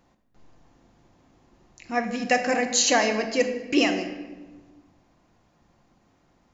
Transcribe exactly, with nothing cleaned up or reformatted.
авита карачаево терпены